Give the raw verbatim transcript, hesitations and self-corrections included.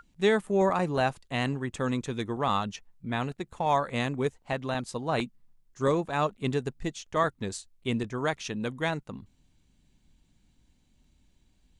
Therefore, I left and, returning to the garage, mounted the car and, with headlamps alight, drove out into the pitch darkness in the direction of Grantham.